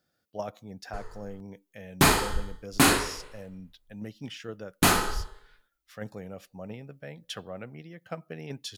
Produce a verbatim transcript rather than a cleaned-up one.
blocking and tackling and building a business and and making sure that there's frankly enough money in the bank to run a media company and to